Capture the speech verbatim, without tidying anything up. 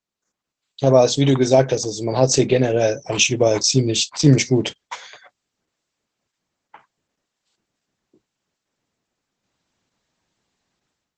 Aber als wie du gesagt hast, also man hat es hier generell eigentlich überall ziemlich, ziemlich gut.